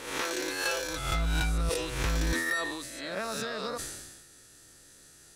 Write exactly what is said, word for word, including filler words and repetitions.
Ela